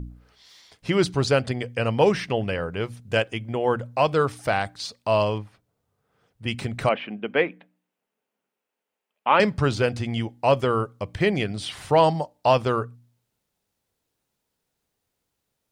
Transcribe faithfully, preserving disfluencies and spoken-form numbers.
He was presenting an emotional narrative that ignored other facts of the concussion debate. I'm presenting you other opinions from other